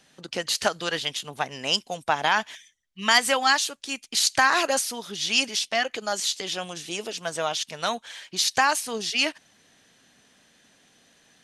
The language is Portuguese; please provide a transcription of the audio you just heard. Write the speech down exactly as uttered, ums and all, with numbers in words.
do que a ditadura, a gente não vai nem comparar, mas eu acho que está a surgir, espero que nós estejamos vivas, mas eu acho que não, está a surgir